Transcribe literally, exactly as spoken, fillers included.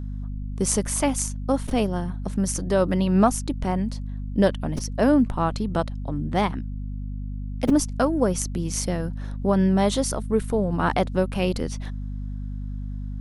The success or failure of Mister Daubeny must depend not on his own party but on them. It must always be so when measures of reform are advocated